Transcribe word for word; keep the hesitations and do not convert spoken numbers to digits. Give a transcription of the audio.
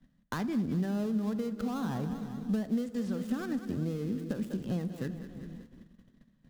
I didn't know, nor did Clyde, but Missus O'Shaughnessy knew, so she answered,